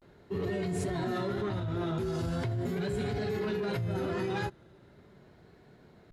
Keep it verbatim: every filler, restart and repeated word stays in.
bersama. Masih kita